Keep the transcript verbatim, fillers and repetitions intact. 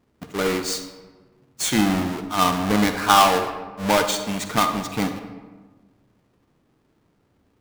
place to um, limit how much these companies can